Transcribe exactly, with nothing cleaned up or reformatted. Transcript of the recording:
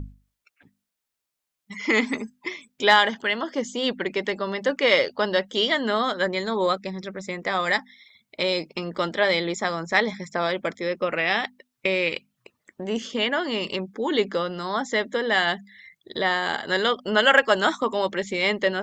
Claro, esperemos que sí, porque te comento que cuando aquí ganó Daniel Noboa, que es nuestro presidente ahora, eh, en contra de Luisa González, que estaba del partido de Correa, eh, dijeron en, en público, no acepto la, la, no lo, no lo reconozco como presidente, no